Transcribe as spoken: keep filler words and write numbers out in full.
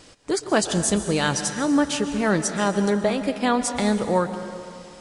This question simply asks how much your parents have in their bank accounts and or